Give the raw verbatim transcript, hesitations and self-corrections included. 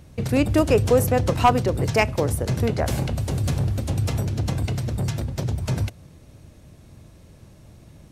টুইটটোক একৈশ মেত প্ৰভাৱিত বুলি টেগ কৰিছিল টুইটাৰ